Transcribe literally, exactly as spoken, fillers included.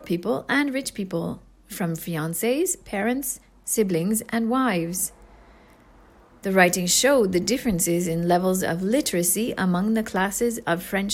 people and rich people, from fiancés, parents, siblings, and wives. The writing showed the differences in levels of literacy among the classes of French